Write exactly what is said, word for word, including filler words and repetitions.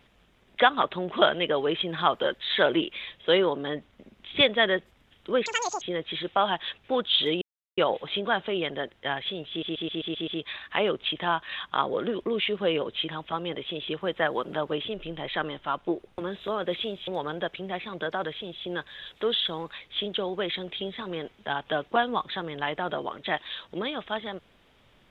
刚好通过了那个微信号的设立，所以我们现在的卫生信息呢，其实包含不只有新冠肺炎的呃信息，信息信息信息，还有其他啊、呃，我陆陆续会有其他方面的信息会在我们的微信平台上面发布。我们所有的信息，我们的平台上得到的信息呢，都是从新州卫生厅上面的、呃、的官网上面来到的网站。我们有发现。